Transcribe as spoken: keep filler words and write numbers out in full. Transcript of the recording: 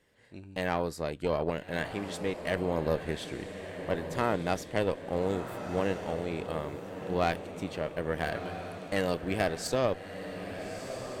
Mm-hmm. And I was like, yo, I want, and I, he just made everyone love history. By the time, that's probably the only one and only um, black teacher I've ever had. And like we had a sub,